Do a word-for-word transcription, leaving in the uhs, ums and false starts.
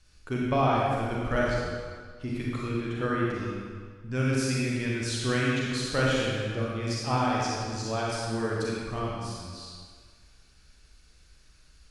Goodbye for the present, he concluded hurriedly, noticing again the strange expression in Donya's eyes at his last words and promises.